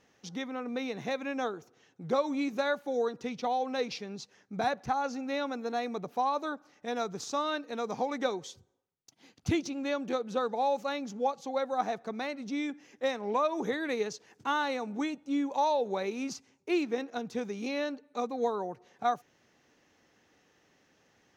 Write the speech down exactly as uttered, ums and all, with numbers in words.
is given unto me in heaven and earth. Go ye therefore and teach all nations, baptizing them in the name of the Father and of the Son and of the Holy Ghost, teaching them to observe all things whatsoever I have commanded you. And lo, here it is, I am with you always, even unto the end of the world. Our